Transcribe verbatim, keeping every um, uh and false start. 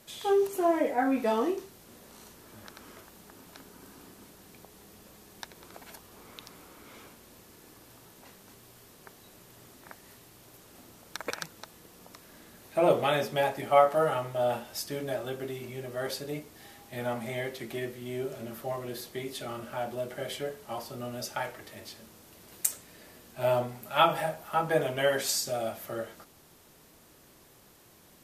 I'm sorry, are we going? Okay. Hello, my name is Matthew Harper. I'm a student at Liberty University, and I'm here to give you an informative speech on high blood pressure, also known as hypertension. Um, I've, ha I've been a nurse uh, for